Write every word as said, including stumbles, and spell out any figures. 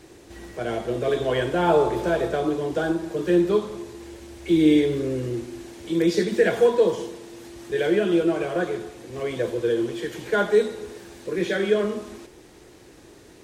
para preguntarle cómo habían dado, qué tal, estaba muy contento. Y, y me dice, ¿viste las fotos del avión? Le digo, no, la verdad que no vi la foto del avión. Me dice, fíjate, porque ese avión